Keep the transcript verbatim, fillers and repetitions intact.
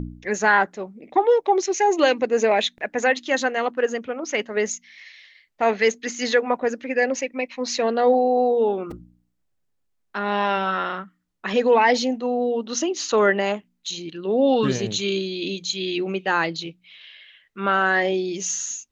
Exato. Como, como se fossem as lâmpadas, eu acho. Apesar de que a janela, por exemplo, eu não sei. Talvez, talvez precise de alguma coisa, porque daí eu não sei como é que funciona o, a, a regulagem do, do sensor, né? De luz e Sim. de, e de umidade. Mas